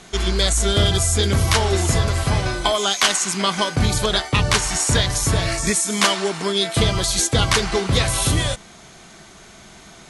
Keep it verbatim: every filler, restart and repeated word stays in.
Master of the centerfold. All I ask is my heart beats for the opposite sex. This is my world, bring your camera, she stop and go yes.